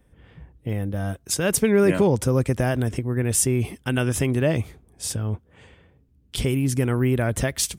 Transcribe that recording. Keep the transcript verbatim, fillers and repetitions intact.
And uh, so that's been really yeah. cool to look at that. And I think we're going to see another thing today. So Katie's going to read our text